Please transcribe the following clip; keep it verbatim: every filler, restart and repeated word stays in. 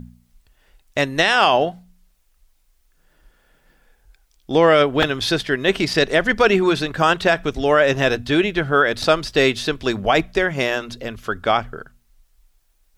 And now, Laura Wynnham's sister Nikki said everybody who was in contact with Laura and had a duty to her at some stage simply wiped their hands and forgot her.